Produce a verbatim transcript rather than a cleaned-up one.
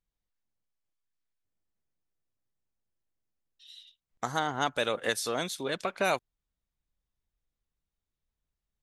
Ajá, ajá, pero eso en su época.